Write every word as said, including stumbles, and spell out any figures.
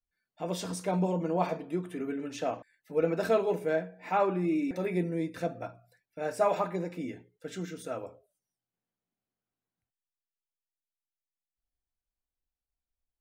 هذا الشخص كان بهرب من واحد بده يقتله بالمنشار، ولما دخل الغرفة حاول طريقة انه يتخبى، فساوى حركة ذكية. فشوف شو ساوى.